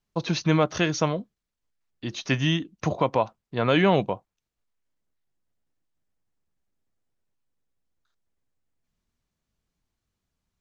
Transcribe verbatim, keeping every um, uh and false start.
sorti au cinéma très récemment et tu t'es dit pourquoi pas? Il y en a eu un ou pas?